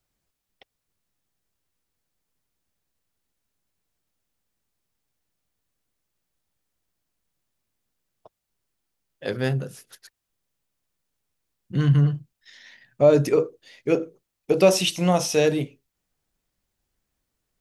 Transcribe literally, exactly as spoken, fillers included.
É verdade. Uhum. Olha, eu, eu, eu tô assistindo uma série.